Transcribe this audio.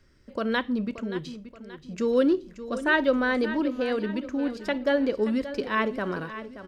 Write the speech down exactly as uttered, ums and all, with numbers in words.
ko natni bituuji joni ko Sadio Mané ɓuri heewde bituuji caggal nde o wirti Henri Camara